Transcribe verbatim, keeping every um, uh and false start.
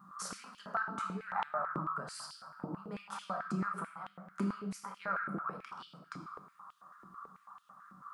Switching back to your era, Lucas, we may kill a deer for them, leaves the Iroquois to eat.